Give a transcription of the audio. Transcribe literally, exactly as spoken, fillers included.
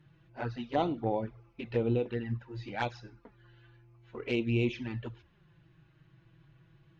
As a young boy, he developed an enthusiasm for aviation and took